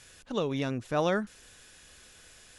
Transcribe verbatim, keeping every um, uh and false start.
Hello, young feller.